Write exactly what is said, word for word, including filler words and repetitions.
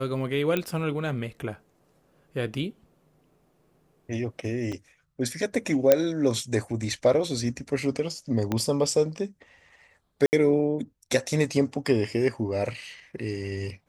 Como que igual son algunas mezclas. ¿Y a ti? Ok, ok. Pues fíjate que igual los de disparos, así tipo shooters, me gustan bastante, pero ya tiene tiempo que dejé de jugar. eh,